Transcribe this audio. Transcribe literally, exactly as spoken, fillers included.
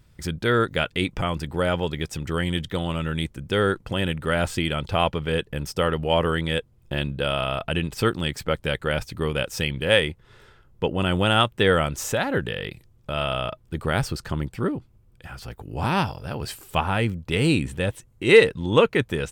of dirt, got eight pounds of gravel to get some drainage going underneath the dirt, planted grass seed on top of it, and started watering it. And uh, I didn't certainly expect that grass to grow that same day. But when I went out there on Saturday, uh, the grass was coming through. I was like, wow, that was five days. That's it. Look at this.